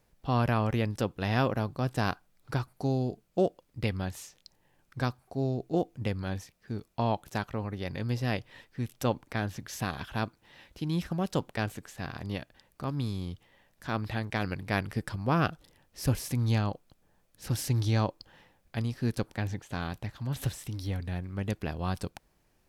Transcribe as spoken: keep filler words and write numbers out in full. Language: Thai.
พอเราเรียนจบแล้วเราก็จะ学校を出ます学校を出ますคือออกจากโรงเรียนเอ้ยไม่ใช่คือจบการศึกษาครับทีนี้คำว่าจบการศึกษาเนี่ยก็มีคำทางการเหมือนกันคือคำว่า卒業卒業อันนี้คือจบการศึกษาแต่คำว่า卒業นั้นไม่ได้แปลว่าจบ